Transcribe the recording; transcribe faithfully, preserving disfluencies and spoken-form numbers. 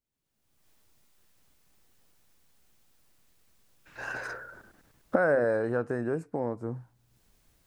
É, já tem dois pontos.